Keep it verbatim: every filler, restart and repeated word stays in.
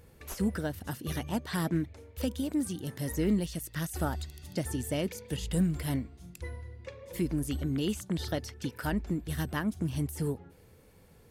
Zugriff auf Ihre App haben, vergeben Sie Ihr persönliches Passwort, das Sie selbst bestimmen können. Fügen Sie im nächsten Schritt die Konten Ihrer Banken hinzu.